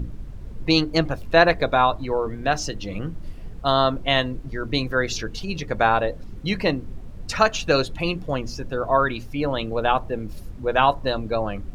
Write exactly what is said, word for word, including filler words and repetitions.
being empathetic about your messaging, um, and you're being very strategic about it, you can touch those pain points that they're already feeling without them without them going,